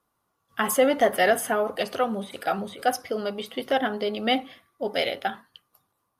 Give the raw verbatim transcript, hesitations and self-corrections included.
ასევე დაწერა საორკესტრო მუსიკა, მუსიკაც ფილმებისთვის და რამდენიმე ოპერეტა.